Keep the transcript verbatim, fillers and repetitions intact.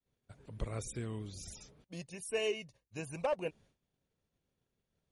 Brussels. B T said the Zimbabwean